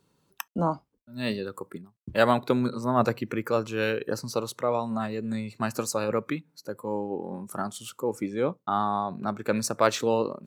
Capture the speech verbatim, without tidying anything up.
No. Nejde dokopy, no. Ja mám k tomu znova taký príklad, že ja som sa rozprával na jedných majstrovstvách Európy s takou francúzskou fyzio a napríklad mi sa páčilo